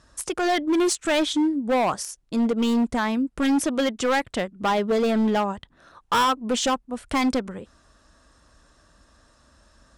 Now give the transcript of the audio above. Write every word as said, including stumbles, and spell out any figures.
Ecclesiastical administration was, in the meantime, principally directed by William Laud, Archbishop of Canterbury.